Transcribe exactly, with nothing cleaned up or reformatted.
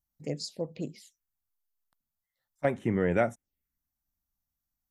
for peace. Thank you, Maria. That's